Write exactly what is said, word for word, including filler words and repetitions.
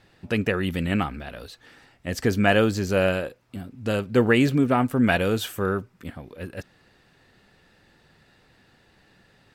I think they're even in on Meadows. And it's because Meadows is a, you know, the, the Rays moved on from Meadows for, you know, a, a